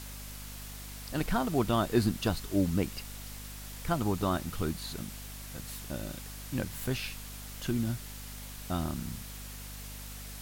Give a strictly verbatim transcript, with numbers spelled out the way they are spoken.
And a carnivore diet isn't just all meat. Carnivore diet includes um, it's, uh, you know, fish, tuna, um,